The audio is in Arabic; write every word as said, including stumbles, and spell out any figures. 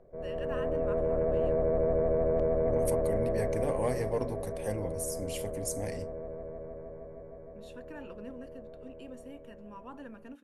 ده غادة عادل معاه في العربية. فكرني بيها كده، اه هي برضو كانت حلوة بس مش فاكر اسمها ايه. مش فاكرة الأغنية، الأغنية كانت بتقول ايه، بس هي كانت مع بعض لما كانوا في